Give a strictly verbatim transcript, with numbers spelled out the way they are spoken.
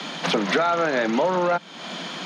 from driving a motorized